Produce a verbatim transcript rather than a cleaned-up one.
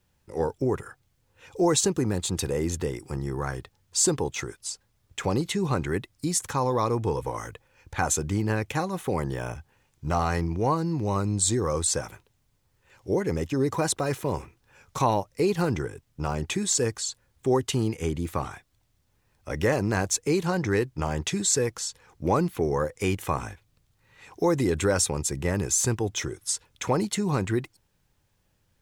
or order. Or simply mention today's date when you write Simple Truths, twenty-two hundred East Colorado Boulevard, Pasadena, California, nine one one zero seven. Or to make your request by phone, call eight hundred, nine two six, one four eight five. Again, that's eight hundred, nine two six, one four eight five. Or the address once again is Simple Truths, twenty-two hundred